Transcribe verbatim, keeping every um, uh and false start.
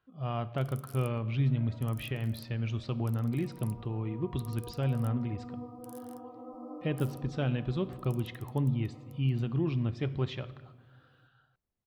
А так как в жизни мы с ним общаемся между собой на английском, то и выпуск записали на английском. Этот специальный эпизод, в кавычках, он есть и загружен на всех площадках.